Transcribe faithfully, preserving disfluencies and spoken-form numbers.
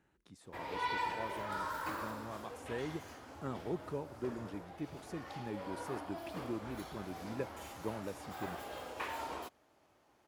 qui sera restée trois ans et vingt mois à Marseille. Un record de longévité pour celle qui n'a eu de cesse de pilonner les points de deal dans la cité.